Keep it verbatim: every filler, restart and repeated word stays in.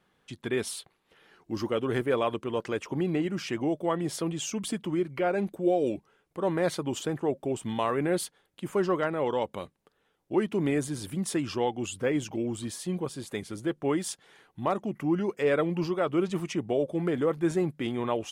vinte e três. O jogador revelado pelo Atlético Mineiro chegou com a missão de substituir Garankuol, promessa do Central Coast Mariners, que foi jogar na Europa. Oito meses, vinte e seis jogos, dez gols e cinco assistências depois, Marco Túlio era um dos jogadores de futebol com melhor desempenho na Austrália.